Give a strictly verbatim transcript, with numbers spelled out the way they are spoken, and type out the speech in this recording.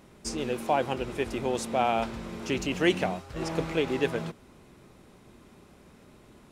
You know, five hundred fifty horsepower G T three car. It's completely different.